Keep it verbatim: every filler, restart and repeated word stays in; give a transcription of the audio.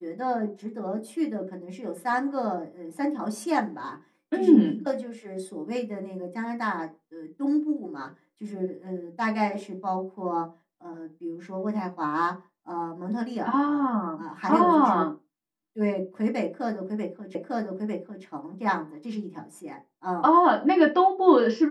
觉得值得去的可能是有三个呃三条线吧，就是一嗯个就是所谓的那个加拿大呃东部嘛，就是呃大概是包括呃比如说渥太华、呃蒙特利尔啊啊、还有就是啊对魁北克的魁北克克的魁北克城这样子，这是一条线。嗯，哦，那个东部是